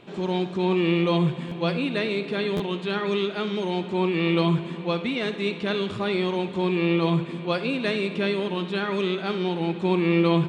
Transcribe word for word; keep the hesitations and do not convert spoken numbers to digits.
كله وإليك يرجع الأمر كله وبيدك الخير كله وإليك يرجع الأمر كله